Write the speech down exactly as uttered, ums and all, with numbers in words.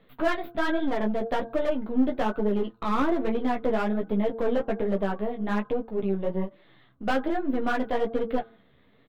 ஆப்கானிஸ்தானில் நடந்த தற்கொலை குண்டு தாக்குதலில் ஆறு வெளிநாட்டு ராணுவத்தினர் கொல்லப்பட்டுள்ளதாக நாட்டோ கூறியுள்ளது. பக்ரம் விமான தளத்திற்கு